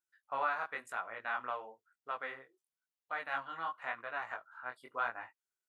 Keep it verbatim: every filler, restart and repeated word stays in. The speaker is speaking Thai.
เพราะว่าถ้าเป็นสระว่ายน้ำเรา เราไปว่ายน้ำข้างนอกแทนก็ได้ครับ ถ้าคิดว่านะ